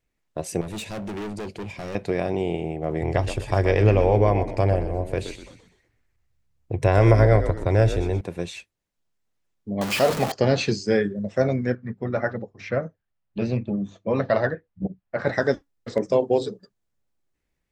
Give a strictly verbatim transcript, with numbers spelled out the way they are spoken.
بس ما فيش حد بيفضل طول حياته يعني ما بينجحش في حاجة إلا لو هو بقى مقتنع إن هو فاشل. أنت أهم حاجة ما تقتنعش إن أنت فاشل. ما أنا مش عارف ما اقتنعش ازاي، انا فعلا يا ابني كل حاجه بخشها لازم تبوظ. بقول لك على حاجه، اخر حاجه دخلتها وباظت.